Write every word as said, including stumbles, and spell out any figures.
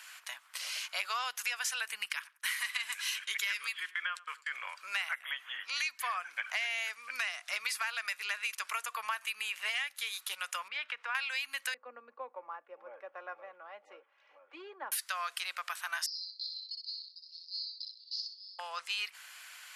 Εγώ το διάβασα λατινικά. Και εμείς... Το είναι από το φθηνό. Ναι. Αγγλική. Λοιπόν, ε, ναι, εμείς βάλαμε δηλαδή το πρώτο κομμάτι είναι η ιδέα και η καινοτομία και το άλλο είναι το οικονομικό κομμάτι από ό,τι καταλαβαίνω, έτσι. Τι είναι αυτό, κύριε Παπαθανάσου? Ο διερ...